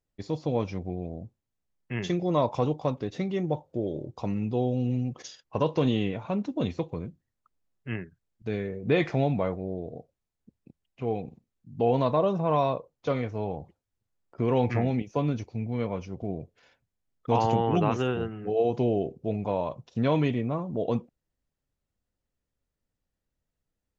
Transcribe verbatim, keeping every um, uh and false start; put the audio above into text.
있었어가지고 응. 친구나 가족한테 챙김받고 감동 받았더니 한두 번 있었거든? 응. 근데 내 경험 말고 좀 너나 다른 사람 입장에서 그런 응. 경험이 있었는지 궁금해가지고 너한테 좀 어, 물어보고 싶어. 나는, 너도 뭔가 기념일이나 뭐 언-